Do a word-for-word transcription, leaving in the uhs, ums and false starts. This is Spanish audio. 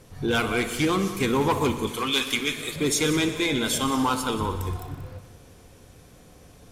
La región quedó bajo el control del Tíbet, especialmente en la zona más al norte.